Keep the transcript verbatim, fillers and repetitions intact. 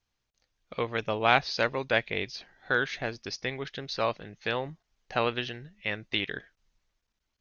Over the last several decades, Hirsch has distinguished himself in film, television and theatre.